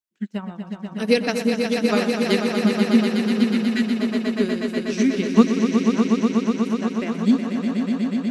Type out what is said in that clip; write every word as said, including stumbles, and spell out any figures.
La violation juge et permis